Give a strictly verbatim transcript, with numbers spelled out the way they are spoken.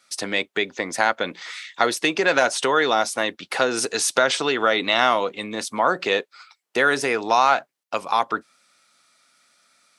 to make big things happen. I was thinking of that story last night because especially right now in this market, there is a lot of opportunity